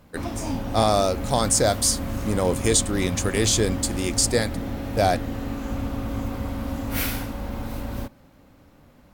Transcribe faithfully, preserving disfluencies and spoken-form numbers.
uh, concepts, you know, of history and tradition to the extent that